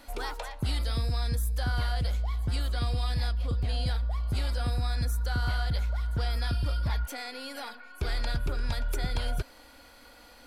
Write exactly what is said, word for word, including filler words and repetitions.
left. You don't wanna start it. You don't wanna put me on. You don't wanna start it. When I put my tennies on. When I put my tennies on.